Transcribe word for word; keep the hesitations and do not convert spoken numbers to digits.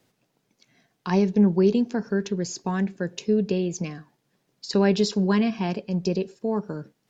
I have been waiting for her to respond for two days now, so I just went ahead and did it for her.